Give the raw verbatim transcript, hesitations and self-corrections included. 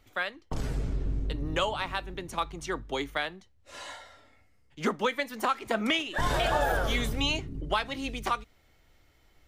Friend? No, I haven't been talking to your boyfriend. Your boyfriend's been talking to me! Excuse me? Why would he be talking?